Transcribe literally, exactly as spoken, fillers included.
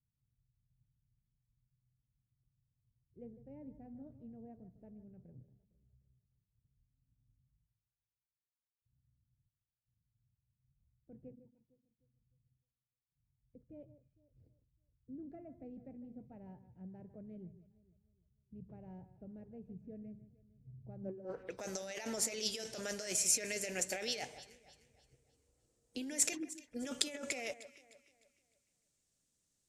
Les estoy avisando y no voy a contestar ninguna pregunta. Porque es que nunca les pedí permiso para andar con él, ni para tomar decisiones cuando, lo, cuando éramos él y yo tomando decisiones de nuestra vida. Y no es que no quiero que